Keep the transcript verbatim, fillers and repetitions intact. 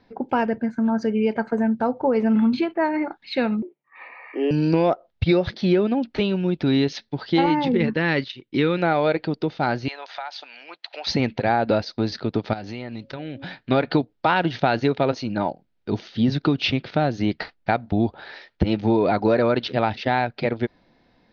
culpada, pensando, nossa, eu devia estar fazendo tal coisa, eu não devia estar relaxando. No... Pior que eu não tenho muito isso, porque de Ai, verdade, eu na hora que eu tô fazendo, eu faço muito concentrado as coisas que eu tô fazendo. Então, na hora que eu paro de fazer, eu falo assim, não, eu fiz o que eu tinha que fazer, acabou. Tem, vou, agora é hora de relaxar, quero ver.